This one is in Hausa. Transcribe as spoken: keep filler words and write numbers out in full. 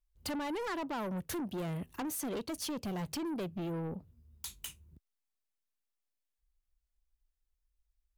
tamanin a raba wa mutum biyar, amsar ita ce talatin da biyu.